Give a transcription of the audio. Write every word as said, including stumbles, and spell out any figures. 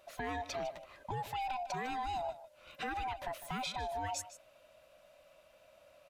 friend-type, or for you to dial in, having a professional voice